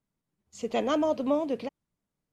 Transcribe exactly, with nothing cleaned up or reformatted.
C'est un amendement de clarification.